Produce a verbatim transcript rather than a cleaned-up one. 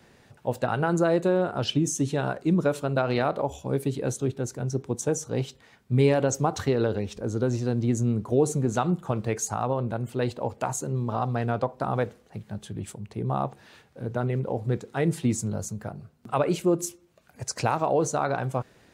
Auf der anderen Seite erschließt sich ja im Referendariat auch häufig erst durch das ganze Prozessrecht mehr das materielle Recht. Also dass ich dann diesen großen Gesamtkontext habe und dann vielleicht auch das im Rahmen meiner Doktorarbeit, hängt natürlich vom Thema ab, dann eben auch mit einfließen lassen kann. Aber ich würde es als klare Aussage einfach